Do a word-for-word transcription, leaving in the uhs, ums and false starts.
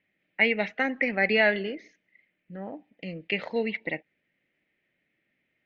Hay bastantes variables, ¿no? En qué hobbies practicas.